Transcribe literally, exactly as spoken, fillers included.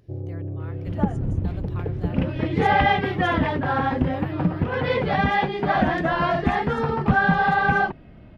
They're in the market. It's, it's another part of that.